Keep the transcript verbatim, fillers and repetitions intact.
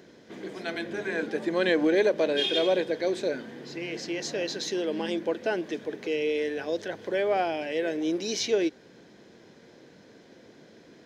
¿Es fundamental el testimonio de Burela para destrabar esta causa? Sí, sí, eso, eso ha sido lo más importante, porque las otras pruebas eran indicios y